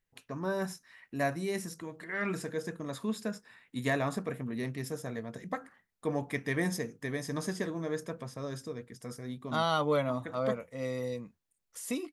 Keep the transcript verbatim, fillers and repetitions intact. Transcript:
poquito más, la diez es como que ah, le sacaste con las justas y ya la once por ejemplo, ya empiezas a levantar y ¡pac! Como que te vence, te vence. No sé si alguna vez te ha pasado esto de que estás ahí con... Ah, bueno, a ver, eh, sí,